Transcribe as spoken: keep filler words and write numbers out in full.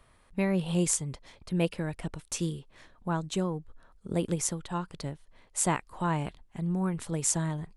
Mary hastened to make her a cup of tea, while Job, lately so talkative, sat quiet and mournfully silent.